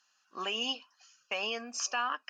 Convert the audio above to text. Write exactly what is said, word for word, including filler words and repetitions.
Lee Feigenstock,